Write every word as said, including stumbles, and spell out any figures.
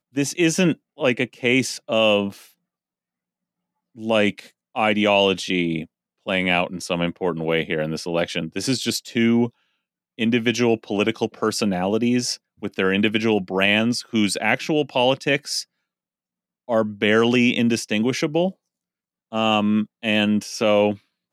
this isn't like a case of like ideology playing out in some important way here in this election. This is just two individual political personalities with their individual brands whose actual politics are barely indistinguishable. Um, and so